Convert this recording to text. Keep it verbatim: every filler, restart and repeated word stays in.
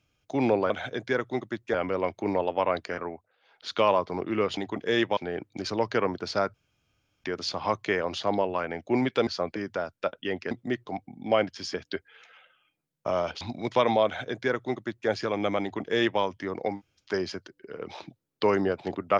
kunnolla. En tiedä kuinka pitkään meillä on kunnolla varankeruu skaalautunut ylös, niin kuin ei vaan, niin, niin se lokero, mitä säätiö tässä hakee, on samanlainen kuin mitä missä on siitä, että Jenken Mikko mainitsi tehty. Äh, mutta varmaan en tiedä kuinka pitkään siellä on nämä niin kuin ei-valtion omisteiset äh, toimijat, niin kuin